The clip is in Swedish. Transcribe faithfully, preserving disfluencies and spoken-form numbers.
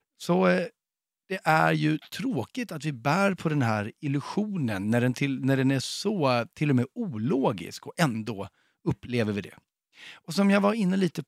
Så eh, det är ju tråkigt att vi bär på den här illusionen när den, till, när den är så till och med ologisk och ändå upplever vi det. Och som jag var inne lite